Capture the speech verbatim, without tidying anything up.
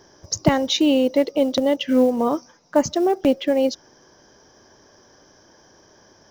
Substantiated internet rumor, customer patronage